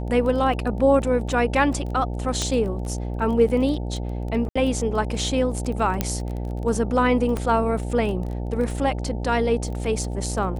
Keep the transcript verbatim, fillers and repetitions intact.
They were like a border of gigantic upthrust shields, and within each, emblazoned like a shield's device, was a blinding flower of flame, the reflected, dilated face of the sun.